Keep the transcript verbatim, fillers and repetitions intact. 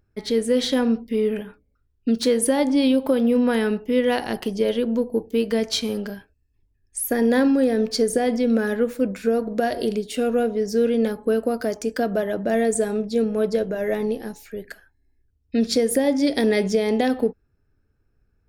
Anachezesha mpira. Mchezaji yuko nyuma ya mpira akijaribu kupiga chenga. Sanamu ya mchezaji maarufu Drogba ilichorwa vizuri na kuwekwa katika barabara za mji mmoja barani Afrika. Mchezaji anajiandaa ku